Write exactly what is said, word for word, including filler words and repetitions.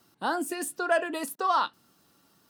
アンセストラルレストア。